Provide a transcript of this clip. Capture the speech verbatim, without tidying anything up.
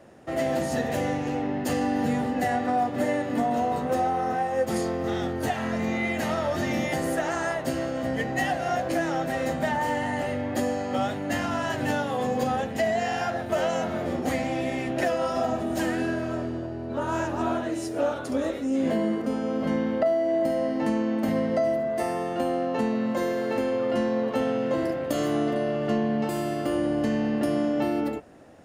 You've never been more right. I'm dying on the inside. You're never coming back. But now I know whatever we go through, my heart is fucked with you.